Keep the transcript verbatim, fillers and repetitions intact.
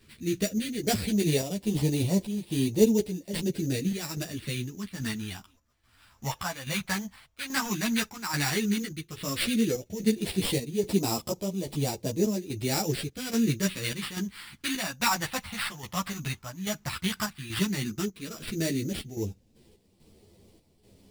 لتأمين ضخ مليارات الجنيهات في ذروة الأزمة المالية عام ألفين وثمانية. وقال ليتن إنه لم يكن على علم بتفاصيل العقود الاستشارية مع قطر التي يعتبرها الادعاء ستارا لدفع رشا إلا بعد فتح السلطات البريطانية التحقيق في جمع البنك رأس مال مشبوه.